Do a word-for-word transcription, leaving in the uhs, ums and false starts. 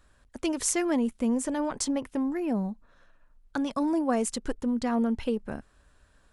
I think of so many things and I want to make them real. And the only way is to put them down on paper.